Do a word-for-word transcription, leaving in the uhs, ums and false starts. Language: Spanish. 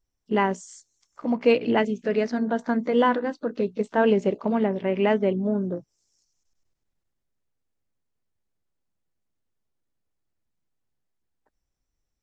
Las, como que las historias son bastante largas porque hay que establecer como las reglas del mundo.